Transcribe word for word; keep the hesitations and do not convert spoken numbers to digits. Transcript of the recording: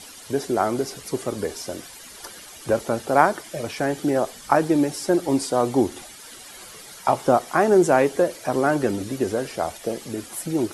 des Landes zu verbessern. Der Vertrag erscheint mir angemessen und sehr gut. Auf der einen Seite erlangen die Gesellschaften Beziehung